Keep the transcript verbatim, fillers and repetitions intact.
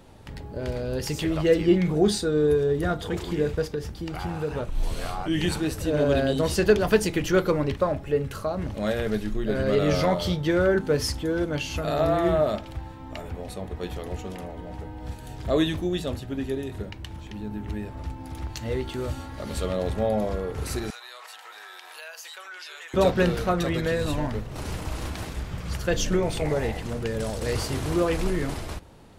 Euh, c'est qu'il y, y a une grosse, il euh, y a un truc qui va pas se passer, qui, qui ne va pas. Euh, dans le setup, en fait, c'est que tu vois, comme on n'est pas en pleine trame, ouais, bah du coup, il y a euh, des gens qui gueulent parce que machin. Ah, ah mais bon, ça, on peut pas y faire grand chose normalement. Ah oui, du coup, oui, c'est un petit peu décalé. J'ai bien développé. Eh oui, tu vois. Ah bah ça, malheureusement, euh, c'est les aléas un petit peu. Les... C'est comme le jeu. Pas en pleine trame lui-même. Stretch-le, on s'en balèque. Bon, bah alors, ouais, c'est voulu et voulu. Hein.